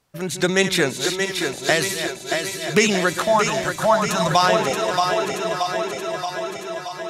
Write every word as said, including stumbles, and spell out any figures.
dimensions, dimensions as, as being recorded, recorded in the Bible.